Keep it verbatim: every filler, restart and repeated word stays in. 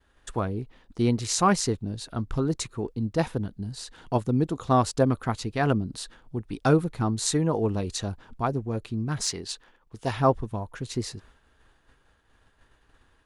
This way, the indecisiveness and political indefiniteness of the middle-class democratic elements would be overcome sooner or later by the working masses with the help of our criticism.